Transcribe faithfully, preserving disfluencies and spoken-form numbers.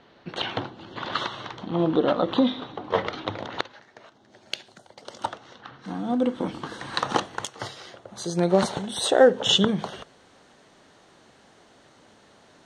Vamos abrir ela aqui. Abre, pô. Esses negócios tudo certinho.